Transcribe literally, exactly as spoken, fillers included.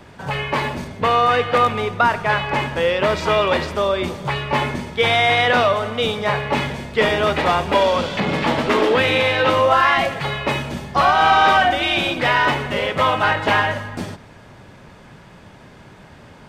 Voy con mi barca, pero solo estoy. Quiero, niña, quiero tu amor. Luego hay, oh niña, debo marchar.